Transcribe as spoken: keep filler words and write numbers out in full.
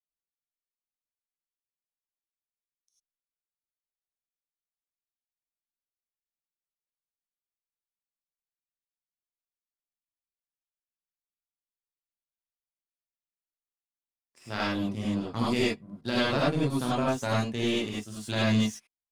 Claro, entiendo. Aunque la verdad me gustan bastante estos planes